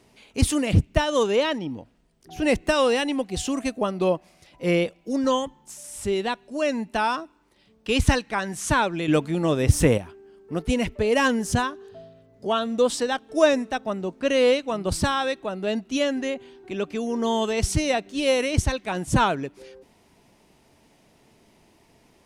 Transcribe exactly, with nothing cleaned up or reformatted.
Es un estado de ánimo. Es un estado de ánimo que surge cuando eh, uno se da cuenta que es alcanzable lo que uno desea. Uno tiene esperanza cuando se da cuenta, cuando cree, cuando sabe, cuando entiende que lo que uno desea, quiere, es alcanzable.